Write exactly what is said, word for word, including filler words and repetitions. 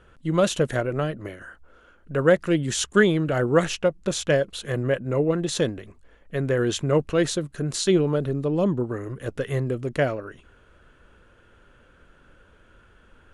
You must have had a nightmare. Directly you screamed, I rushed up the steps and met no one descending, and there is no place of concealment in the lumber room at the end of the gallery.